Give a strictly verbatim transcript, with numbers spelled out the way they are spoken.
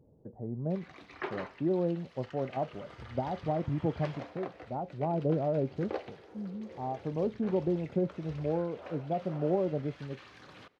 entertainment, for a feeling, or for an uplift. That's why people come to church. That's why they are a Christian. Mm-hmm. Uh, for most people, being a Christian is more is nothing more than just an